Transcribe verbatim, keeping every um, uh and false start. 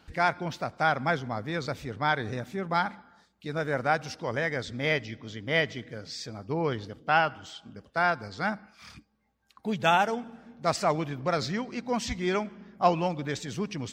Constatar, mais uma vez, afirmar e reafirmar que, na verdade, os colegas médicos e médicas, senadores, deputados, deputadas, né, cuidaram da saúde do Brasil e conseguiram, ao longo desses últimos